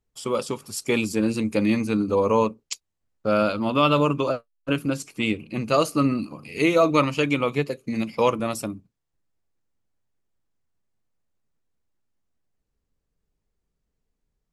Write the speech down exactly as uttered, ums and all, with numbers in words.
سواء سوفت سكيلز لازم كان ينزل دورات. فالموضوع ده برضو عارف ناس كتير. انت اصلا ايه اكبر مشاكل واجهتك من الحوار ده مثلا؟